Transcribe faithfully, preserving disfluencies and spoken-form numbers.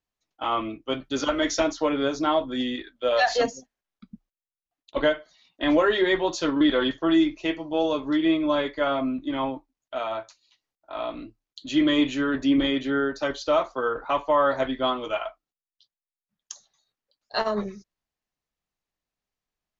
Um, but does that make sense what it is now? The, the yeah, yes. Okay. And what are you able to read? Are you pretty capable of reading, like, um, you know, uh, um, G major, D major type stuff, or how far have you gone with that? Um,